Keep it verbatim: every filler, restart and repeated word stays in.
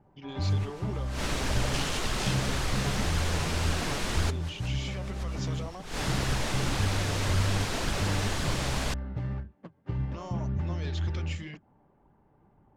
C'est le roux là. Tu, tu suis un peu Paris Saint-Germain? Non, non mais est-ce que toi tu...